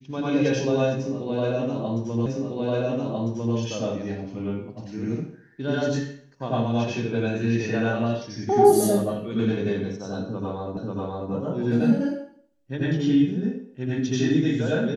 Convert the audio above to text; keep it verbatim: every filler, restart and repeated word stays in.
ihtimalle yaş olaylarının olaylarını anlatmalarını olaylarını anlatmamışlar diye hatırlıyorum. Birazcık karmaşık ve benzeri şeyler var çünkü onlar öyle bir devlet zaten zamanında zamanında da. O yüzden hem keyifli hem içeriği de güzel ve